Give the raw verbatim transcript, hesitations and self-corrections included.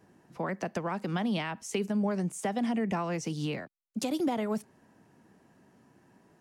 report that the Rocket Money app saved them more than seven hundred dollars a year. Getting better with